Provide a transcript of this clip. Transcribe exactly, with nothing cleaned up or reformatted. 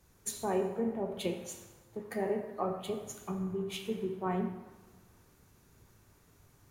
Vibrant objects, the correct objects on which to define